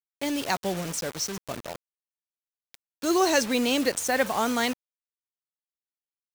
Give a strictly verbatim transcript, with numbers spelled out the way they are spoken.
and the Apple One Services bundle. Google has renamed its set of online